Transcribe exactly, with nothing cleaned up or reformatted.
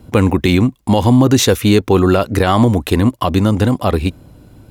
പെൺകുട്ടിയും മുഹമ്മദ് ശഫിയെപ്പോലുള്ള ഗ്രാമമുഖ്യനും അഭിനന്ദനം അർഹിക്കുന്നു.